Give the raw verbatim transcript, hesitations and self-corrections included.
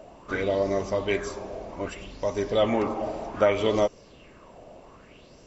Erau analfabeți, nu știu, poate e prea mult, dar zona